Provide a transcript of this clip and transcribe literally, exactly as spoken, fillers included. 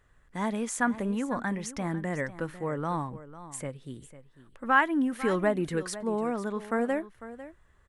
"That is something you will understand better before long," said he, "providing you feel ready to explore a little further."